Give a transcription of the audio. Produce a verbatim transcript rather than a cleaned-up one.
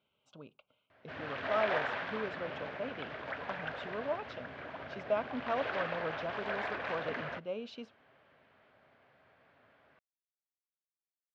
last week. If your reply is, "Who is Rachel Thady?" perhaps you were watching. She's back from California where Jeopardy is recorded, and today she's